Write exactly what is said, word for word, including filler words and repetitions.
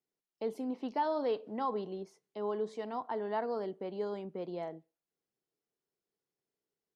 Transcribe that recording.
El significado de "nobilis" evolucionó a lo largo del período imperial.